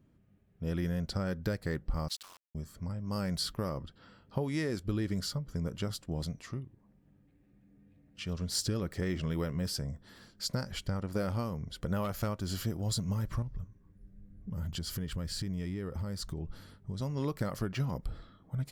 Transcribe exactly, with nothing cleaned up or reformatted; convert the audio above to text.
Nearly an entire decade passed with my mind scrubbed, whole years believing something that just wasn't true. Children still occasionally went missing, snatched out of their homes, but now I felt as if it wasn't my problem. I had just finished my senior year at high school and was on the lookout for a job when I